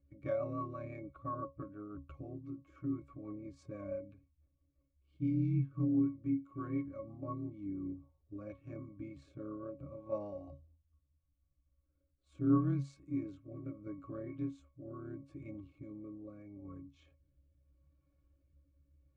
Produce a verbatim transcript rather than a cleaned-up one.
Galilean carpenter told the truth when he said, "He who would be great among you, let him be servant of all." Service is one of the greatest words in human language.